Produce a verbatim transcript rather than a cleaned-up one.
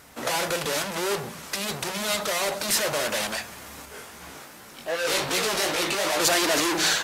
Kargil dam वो दुनिया का तीसरा बड़ा डैम है और एक बिगल जब ब्रेक किया वापस आएंगे राजीव